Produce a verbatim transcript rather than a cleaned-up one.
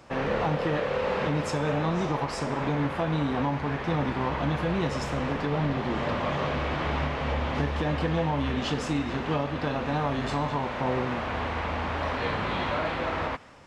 Anche inizio a avere, non dico forse problemi in famiglia, ma un pochettino dico, la mia famiglia si sta deteriorando tutto. Perché anche mia moglie dice sì, dice tu la tutela te ne vai, io sono solo paura.